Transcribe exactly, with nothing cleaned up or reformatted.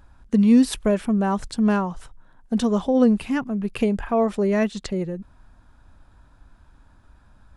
The news spread from mouth to mouth, until the whole encampment became powerfully agitated.